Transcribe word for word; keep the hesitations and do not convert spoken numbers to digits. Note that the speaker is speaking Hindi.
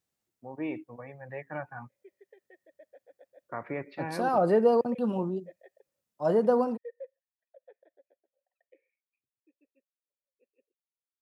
मूवी तो वही मैं देख रहा था। काफ़ी अच्छा है अच्छा, वो। अजय देवगन की मूवी अजय देवगन